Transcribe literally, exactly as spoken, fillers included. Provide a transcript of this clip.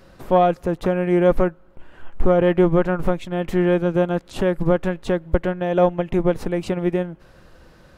false, the channel you refer to a radio button functionality rather than a check button. Check button allow multiple selection within